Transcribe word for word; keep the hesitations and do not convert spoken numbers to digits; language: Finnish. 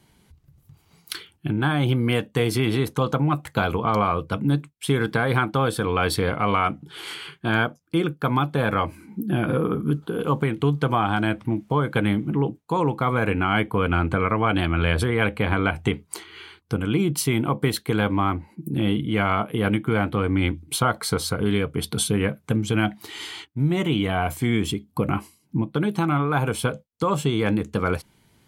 Näihin mietteisiin siis tuolta matkailualalta. Nyt siirrytään ihan toisenlaiseen alaan. Ilkka Matero, opin tuntemaan hänet mun poikani koulukaverina aikoinaan täällä Rovaniemellä ja sen jälkeen hän lähti tuonne Leedsiin opiskelemaan ja, ja nykyään toimii Saksassa yliopistossa ja tämmöisenä merijääfyysikkona. Mutta nyt hän on lähdössä tosi jännittävälle